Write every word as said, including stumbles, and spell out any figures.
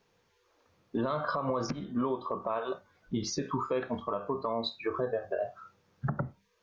L'un cramoisi, l'autre pâle, ils s'étouffaient contre la potence du réverbère.